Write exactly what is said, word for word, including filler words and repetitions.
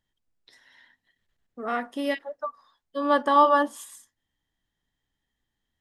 बाकी यार तो तुम बताओ बस।